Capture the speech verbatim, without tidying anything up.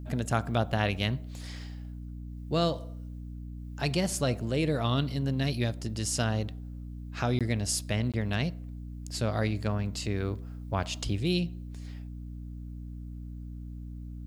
I'm going to talk about that again. Well, I guess like later on in the night, you have to decide how you're going to spend your night. So are you going to watch T V?